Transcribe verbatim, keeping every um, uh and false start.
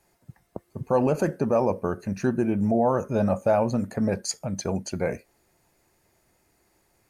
The prolific developer contributed more than a thousand commits until today.